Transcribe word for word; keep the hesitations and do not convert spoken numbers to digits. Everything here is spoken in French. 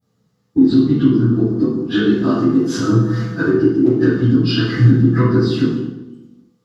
Les hôpitaux importants, gérés par des médecins, avaient été établis dans chacune des plantations.